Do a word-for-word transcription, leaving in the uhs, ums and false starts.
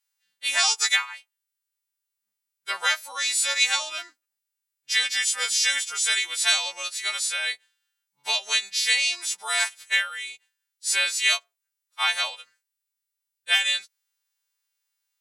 He held the guy. The referee said he held him. Juju Smith-Schuster said he was held. What's he going to say? But when James Bradberry says, yep, I held him, that ends